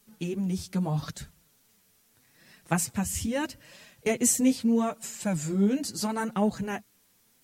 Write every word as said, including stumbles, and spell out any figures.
eben nicht gemocht. Was passiert? Er ist nicht nur verwöhnt, sondern auch naiv.